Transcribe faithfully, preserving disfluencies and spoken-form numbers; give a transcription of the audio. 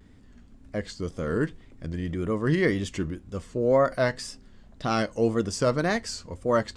x to the third. And then you do it over here. You distribute the four x time over the seven x, or four x